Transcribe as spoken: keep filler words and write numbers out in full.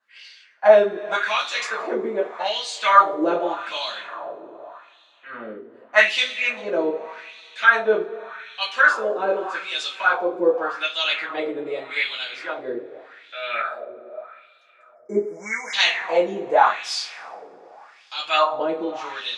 And the context of him being an all-star level guard. Mm. And him being, you know, kind of a personal idol to me as a five foot four person that thought I could make it in the N B A when I was younger. Uh, if you had any doubts about Michael Jordan